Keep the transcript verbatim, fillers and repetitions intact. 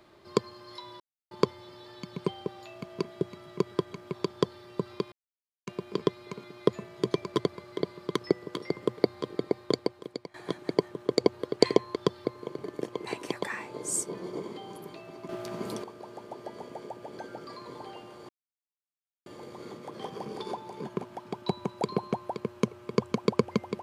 Thank you, guys.